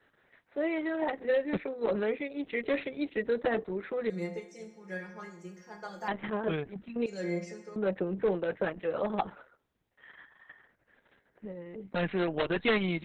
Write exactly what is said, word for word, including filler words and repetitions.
所以就感觉就是我们是一直就是一直都在读书里面被禁锢着，然后已经看到大家经历了人生中的种种的转折了。对。但是我的建议